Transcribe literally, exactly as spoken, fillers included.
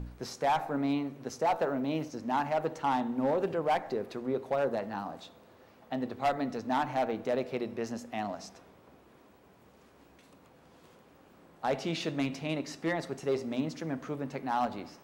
The staff, remain, the staff that remains does not have the time nor the directive to reacquire that knowledge, and the department does not have a dedicated business analyst. I T should maintain experience with today's mainstream improvement technologies.